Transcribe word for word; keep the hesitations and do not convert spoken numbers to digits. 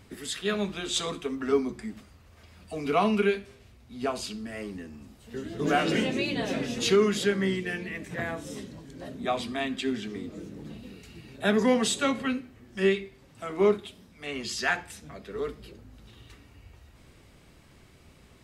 Verschillende soorten bloemenkuip. Onder andere jasmijnen. Tjozeminen in het gras. Jasmijn, tjozemien. En we gaan stoppen met een woord met een zet, uiteraard.